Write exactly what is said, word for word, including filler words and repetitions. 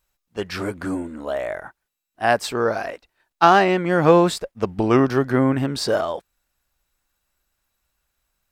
the Dragoon Lair. That's right. I am your host, the Blue Dragoon himself.